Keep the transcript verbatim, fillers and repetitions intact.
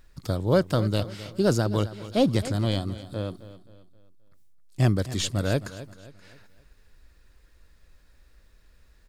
voltam, de igazából egyetlen olyan ö, embert ismerek,